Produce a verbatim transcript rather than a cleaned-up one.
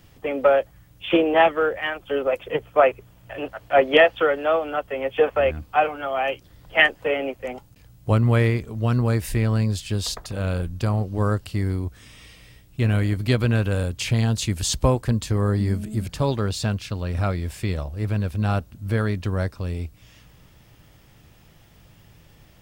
thing, but she never answers. Like, it's like a yes or a no, nothing. It's just like, yeah. I don't know, I can't say anything. One way, one way feelings just uh, don't work. You, you know, you've given it a chance. You've spoken to her. You've mm-hmm. you've told her essentially how you feel, even if not very directly.